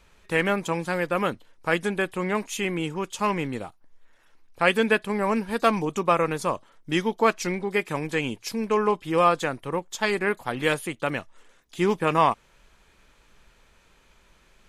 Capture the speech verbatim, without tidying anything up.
대면 정상회담은 바이든 대통령 취임 이후 처음입니다. 바이든 대통령은 회담 모두 발언에서 미국과 중국의 경쟁이 충돌로 비화하지 않도록 차이를 관리할 수 있다며 기후변화와